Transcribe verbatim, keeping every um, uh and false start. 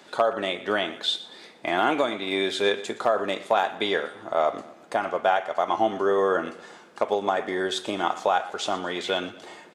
carbonate drinks. And I'm going to use it to carbonate flat beer, um, kind of a backup. I'm a home brewer and a couple of my beers came out flat for some reason.